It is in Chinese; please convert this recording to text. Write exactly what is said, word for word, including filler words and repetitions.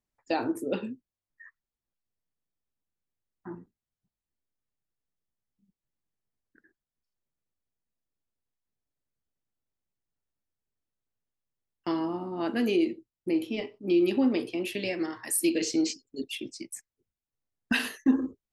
这样子。哦，那你每天你你会每天去练吗？还是一个星期只去几次？